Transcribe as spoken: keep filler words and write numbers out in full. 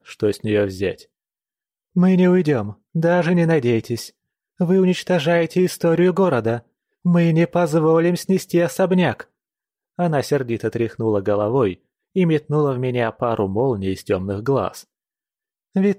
Что с нее взять? Мы не уйдем, даже не надейтесь. Вы уничтожаете историю города. Мы не позволим снести особняк. Она сердито тряхнула головой и метнула в меня пару молний из темных глаз. Ведь